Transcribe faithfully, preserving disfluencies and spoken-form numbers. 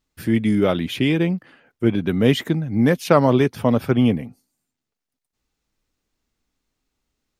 Individualisering wurde de minsken net samar lid fan 'e feriening.